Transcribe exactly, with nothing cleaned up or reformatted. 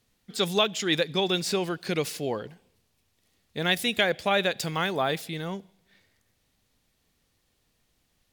of luxury that gold and silver could afford. And I think I apply that to my life, you know.